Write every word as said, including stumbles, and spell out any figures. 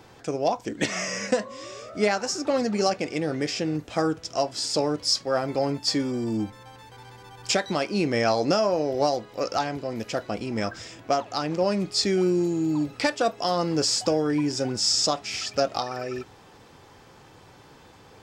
to the walkthrough. Yeah, this is going to be like an intermission part of sorts, where I'm going to check my email. No, well, I am going to check my email, but I'm going to catch up on the stories and such that I